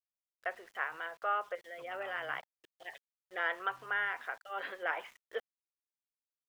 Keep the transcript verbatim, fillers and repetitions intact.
การศึกษามาก็เป็นระยะเวลาหลายปีแล้วนานมากๆค่ะก็หลาย